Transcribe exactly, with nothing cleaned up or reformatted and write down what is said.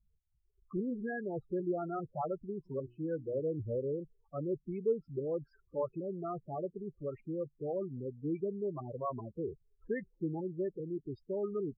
Queensland ઓસ્ટ્રેલિયાના સાડત્રીસ વર્ષીય ડેરેન હેરોન અને પીબલ્સ બોર્ડ સ્કોટલેન્ડના સાડત્રીસ વર્ષીય પોલ મેકગુઇગનને મારવા માટે ફિટ્ઝસિમોન્સે તેની પિસ્તોલનો